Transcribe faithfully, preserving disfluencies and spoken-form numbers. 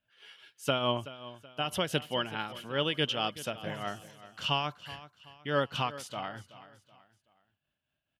So, so that's why I said four and a half. Really good job, Seth A R. Cock, you're a cock star.